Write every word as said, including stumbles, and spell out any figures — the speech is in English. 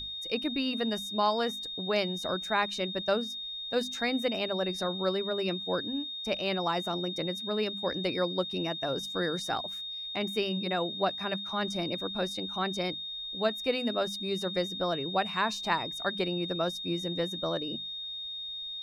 It could be even the smallest wins or traction, but those those trends and analytics are really, really important to analyze on LinkedIn. It's really important that you're looking at those for yourself and seeing, you know, what kind of content, if we're posting content, what's getting the most views or visibility? What hashtags are getting you the most views and visibility?